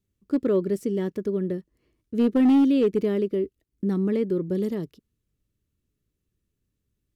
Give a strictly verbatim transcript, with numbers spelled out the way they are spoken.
ക്ക് പ്രോഗ്രസ് ഇല്ലാത്തതുകൊണ്ട് വിപണിയിലെ എതിരാളികൾ നമ്മളെ ദുർബലരാക്കി.